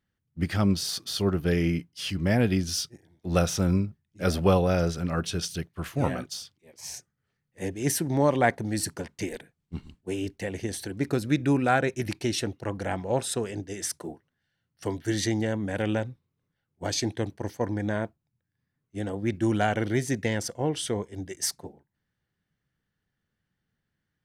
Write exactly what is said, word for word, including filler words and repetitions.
becomes sort of a humanities lesson as Yeah. well as an artistic Yeah. performance. Yes. Uh, It's more like a musical theater. Mhm. We tell history because we do a lot of education program also in the school from Virginia, Maryland, Washington Performing Art. You know, we do a lot of residence also in the school.